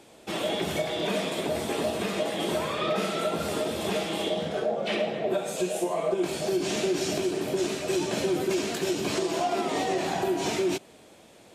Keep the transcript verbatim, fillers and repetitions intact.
That's just what I do, do, do, do, do, do, do, do, do, do, do.